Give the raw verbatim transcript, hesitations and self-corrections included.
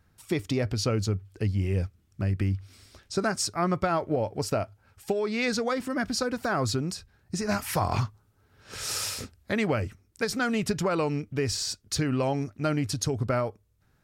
fifty episodes a, a year, maybe. So that's, I'm about, what? What's that? Four years away from episode one thousand? Is it that far? Anyway, there's no need to dwell on this too long. No need to talk about